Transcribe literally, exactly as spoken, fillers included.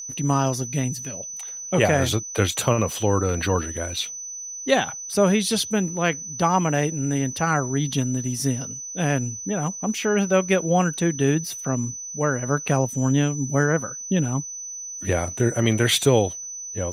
fifty miles of Gainesville. Okay. Yeah, there's a, there's a ton of Florida and Georgia guys. Yeah. So he's just been like dominating the entire region that he's in. And, you know, I'm sure they'll get one or two dudes from wherever, California, wherever, you know. Yeah. They're, I mean, they're still, you know,